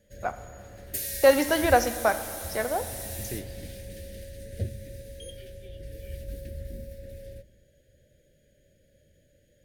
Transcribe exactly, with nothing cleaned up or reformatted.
Va. ¿Te has visto Jurassic Park, cierto? Sí.